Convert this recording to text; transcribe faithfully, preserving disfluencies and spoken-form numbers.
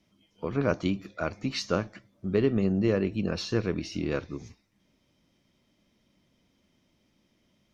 Horregatik, artistak bere mendearekin haserre bizi behar du.